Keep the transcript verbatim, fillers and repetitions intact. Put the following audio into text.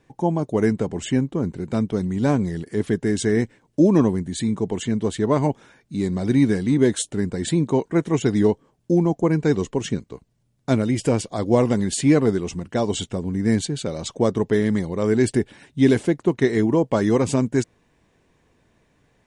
coma cuarenta por ciento, entre tanto en Milán el F T S E uno coma noventa y cinco por ciento hacia abajo y en Madrid el IBEX treinta y cinco retrocedió uno coma cuarenta y dos por ciento. Analistas aguardan el cierre de los mercados estadounidenses a las cuatro p m hora del este y el efecto que Europa y horas antes